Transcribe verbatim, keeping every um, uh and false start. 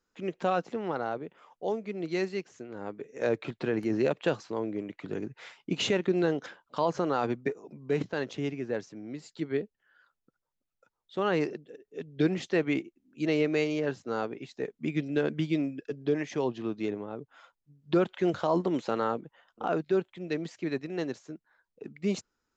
günlük tatilim var abi. on günlük gezeceksin abi. E, kültürel gezi yapacaksın on günlük kültürel gezi. İkişer günden kalsan abi beş tane şehir gezersin mis gibi. Sonra e, dönüşte bir yine yemeğini yersin abi. İşte bir gün dö- bir gün dönüş yolculuğu diyelim abi. Dört gün kaldı mı sana abi? Abi dört günde mis gibi de dinlenirsin. E, Dinç